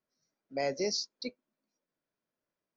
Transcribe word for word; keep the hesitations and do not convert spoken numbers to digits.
Majestic.